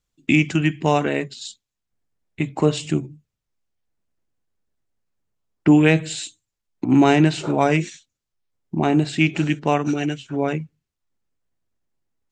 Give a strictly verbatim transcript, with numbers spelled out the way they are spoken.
e to the power x equals to two x minus y minus e to the power minus y